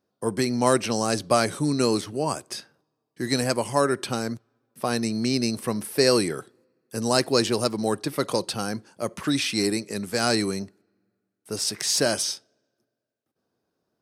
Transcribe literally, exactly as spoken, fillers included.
or being marginalized by who knows what, you're going to have a harder time finding meaning from failure. And likewise, you'll have a more difficult time appreciating and valuing the success